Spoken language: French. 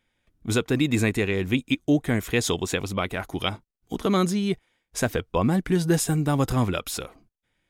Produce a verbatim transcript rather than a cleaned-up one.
Vous obtenez des intérêts élevés et aucun frais sur vos services bancaires courants. Autrement dit, ça fait pas mal plus de scènes dans votre enveloppe, ça.